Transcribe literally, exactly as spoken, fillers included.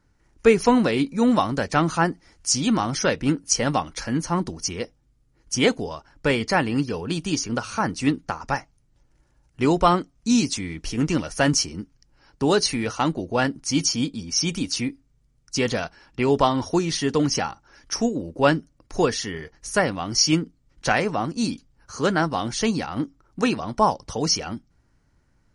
被封为雍王的张邯急忙率兵前往陈仓堵截，结果被占领有利地形的汉军打败。刘邦一举平定了三秦，夺取函谷关及其以西地区。接着刘邦挥师东下，出武关，迫使塞王辛、翟王义、河南王申阳、魏王豹投降。